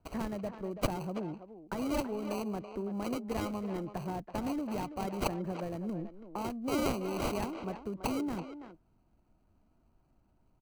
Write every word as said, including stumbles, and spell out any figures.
ದೇವಸ್ಥಾನದ ಪ್ರೋತ್ಸಾಹವು ಅಯ್ಯವೋಲೆ ಮತ್ತು ಮಣಿಗ್ರಾಮಂನಂತಹ ತಮಿಳು ವ್ಯಾಪಾರಿ ಸಂಘಗಳನ್ನು ಆಗ್ನೇಯ ಏಷ್ಯಾ ಮತ್ತು ಚೀನಾ